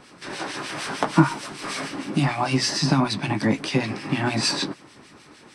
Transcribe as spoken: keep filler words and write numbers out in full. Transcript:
Oh. Yeah, well, he's, he's always been a great kid. You know, he's